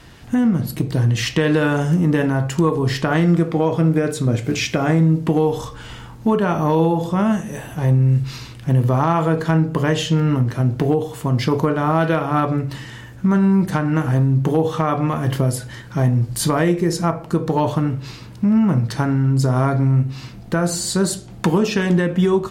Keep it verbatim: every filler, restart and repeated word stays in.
Es gibt eine Stelle in der Natur, wo Stein gebrochen wird, zum Beispiel Steinbruch, oder auch ein, eine Ware kann brechen, man kann Bruch von Schokolade haben, man kann einen Bruch haben, etwas, ein Zweig ist abgebrochen, man kann sagen, dass es Brüche in der Biografie